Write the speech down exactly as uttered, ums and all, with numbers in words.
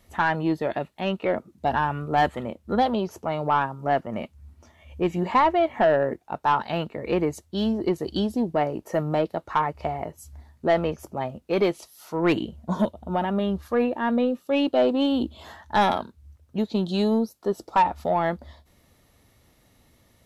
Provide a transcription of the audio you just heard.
time user of Anchor, but I'm loving it. Let me explain why I'm loving it. If you haven't heard about Anchor, it is easy, it's an easy way to make a podcast. Let me explain. It is free. When I mean free, I mean free, baby. Um, you can use this platform